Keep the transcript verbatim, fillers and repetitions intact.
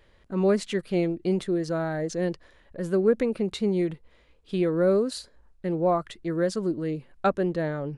A moisture came into his eyes, and as the whipping continued, he arose and walked irresolutely up and down